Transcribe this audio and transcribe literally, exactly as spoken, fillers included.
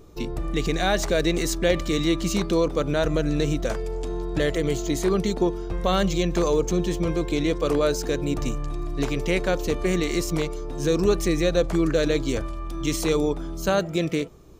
थी। लेकिन आज का दिन इस फ्लाइट के लिए किसी तौर पर नॉर्मल नहीं था। Flight M H three seventy को पाँच घंटों और चौंतीस मिनटों के लिए परवाज करनी थी, लेकिन टेक ऑफ से पहले इसमें ज़रूरत से ज़्यादा फ्यूल डाला गया, जिससे वो सात घंटे